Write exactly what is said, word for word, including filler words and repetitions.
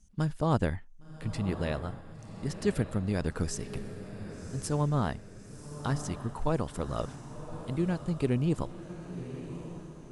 My father, continued Layla, is different from the other Kosekin, and so am I. I seek requital for love, and do not think it an evil.